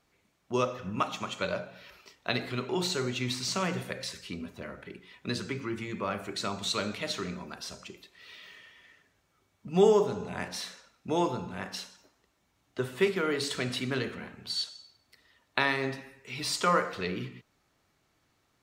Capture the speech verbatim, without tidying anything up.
work much, much better. And it can also reduce the side effects of chemotherapy. And there's a big review by, for example, Sloan Kettering on that subject. More than that, more than that, the figure is twenty milligrams. And historically,